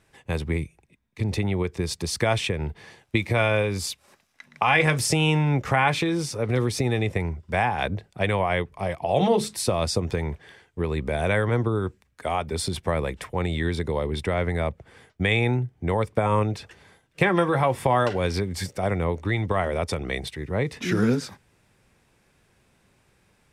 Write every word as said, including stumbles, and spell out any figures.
as we continue with this discussion, because I have seen crashes. I've never seen anything bad. I know I, I almost saw something really bad. I remember, God, this was probably like twenty years ago. I was driving up Main, northbound. Can't remember how far it was. It was just, I don't know, Greenbrier. That's on Main Street, right? Sure is.